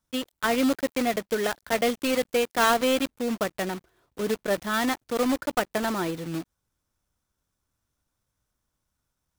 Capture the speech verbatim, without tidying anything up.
അഴിമുഖത്തിനടുത്തുള്ള കടൽത്തീരത്തെ കാവേരിപ്പൂമ്പട്ടണം ഒരു പ്രധാന തുറമുഖ പട്ടണമായിരുന്നു.